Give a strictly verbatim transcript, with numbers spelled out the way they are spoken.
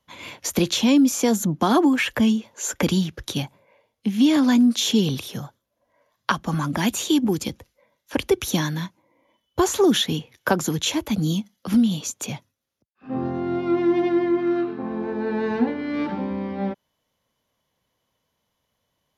встречаемся с бабушкой скрипки, виолончелью, а помогать ей будет фортепиано. Послушай, как звучат они вместе.